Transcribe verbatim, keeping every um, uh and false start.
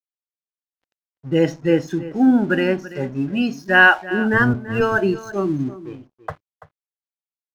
Desde su cumbre se divisa un amplio horizonte.